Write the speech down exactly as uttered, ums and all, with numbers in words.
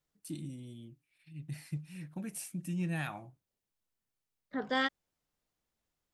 Chị không biết chị như nào. Thật ra